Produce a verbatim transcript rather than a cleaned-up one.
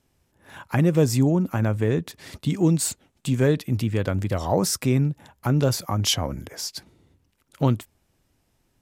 Eine Version einer Welt, die uns die Welt, in die wir dann wieder rausgehen, anders anschauen lässt. Und